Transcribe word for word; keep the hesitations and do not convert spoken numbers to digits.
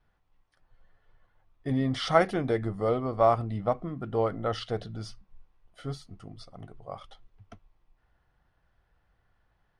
In den Scheiteln der Gewölbe waren die Wappen bedeutender Städte des Fürstentums angebracht.